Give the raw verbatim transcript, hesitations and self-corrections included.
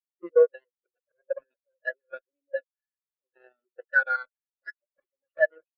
secara